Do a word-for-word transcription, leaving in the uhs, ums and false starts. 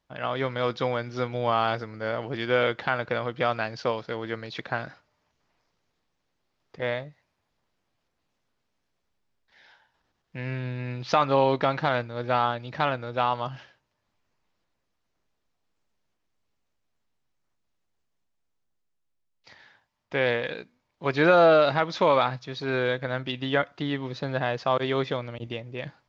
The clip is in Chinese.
然后又没有中文字幕啊什么的，我觉得看了可能会比较难受，所以我就没去看。对，嗯，上周刚看了哪吒，你看了哪吒吗？对，我觉得还不错吧，就是可能比第一第一部甚至还稍微优秀那么一点点。